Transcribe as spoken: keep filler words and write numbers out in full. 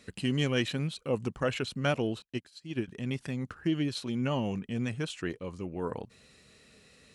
Accumulations of the precious metals exceeded anything previously known in the history of the world.